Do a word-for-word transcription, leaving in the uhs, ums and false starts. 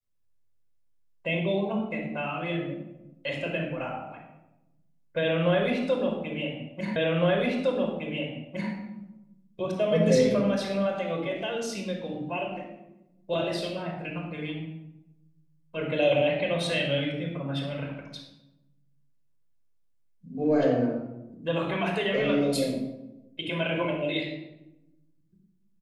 Tengo unos que estaba viendo esta temporada, pues. Pero no he visto los que vienen. Pero no he visto los que vienen. Ok, Justamente esa información no la tengo. ¿Qué tal si me comparte cuáles son los estrenos que vienen? Porque la verdad es que no sé, no he visto información al respecto. bueno, De los que más te llamen la atención eh, y que me recomendarías.